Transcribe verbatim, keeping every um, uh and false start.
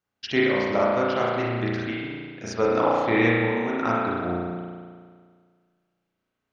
Besteht aus landwirtschaftlichen Betrieben, es werden auch Ferienwohnungen angeboten.